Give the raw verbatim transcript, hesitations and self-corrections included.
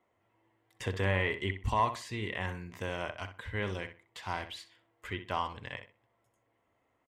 Today, epoxy and the acrylic types predominate.